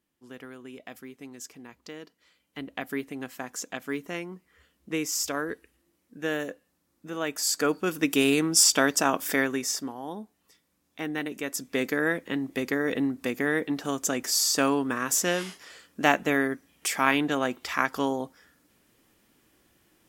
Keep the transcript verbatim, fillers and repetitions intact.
literally everything is connected and everything affects everything. They start the the like scope of the game starts out fairly small, and then it gets bigger and bigger and bigger until it's like so massive that they're trying to like tackle